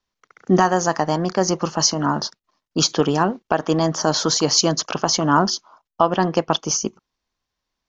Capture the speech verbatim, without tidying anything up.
Dades acadèmiques i professionals: historial, pertinença a associacions professionals, obra en què participa.